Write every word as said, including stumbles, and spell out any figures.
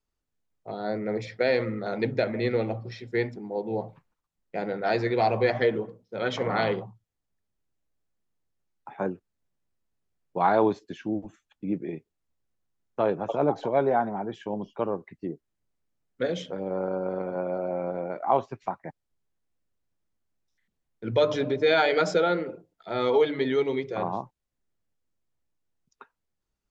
انا مش فاهم نبدأ منين ولا نخش فين في الموضوع. يعني انا عايز اجيب عربية حلوة تبقى ماشية معايا. حلو. وعاوز تشوف تجيب ايه؟ طيب هسألك سؤال يعني معلش هو متكرر كتير. ماشي. آه... عاوز تدفع كام؟ البادجت بتاعي مثلا اقول مليون ومئة الف. اه